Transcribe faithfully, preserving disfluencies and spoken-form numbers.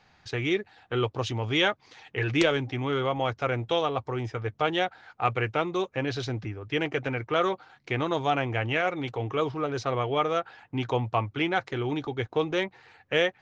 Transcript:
seguir en los próximos días. El día veintinueve vamos a estar en todas las provincias de España apretando en ese sentido. Tienen que tener claro que no nos van a engañar ni con cláusulas de salvaguarda ni con pamplinas que lo único que esconden es